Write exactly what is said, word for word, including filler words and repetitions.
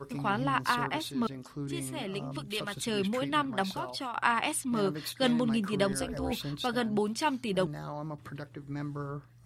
Chứng khoán là a ét em chia sẻ lĩnh vực điện mặt trời mỗi năm đóng góp cho a ét em gần một nghìn tỷ đồng doanh thu và gần bốn trăm tỷ đồng